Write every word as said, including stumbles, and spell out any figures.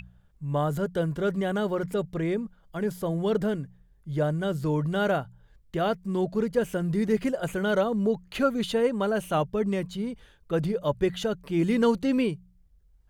माझं तंत्रज्ञानावरचं प्रेम आणि संवर्धन यांना जोडणारा, त्यात नोकरीच्या संधीदेखील असणारा मुख्य विषय मला सापडण्याची कधी अपेक्षा केली नव्हती मी.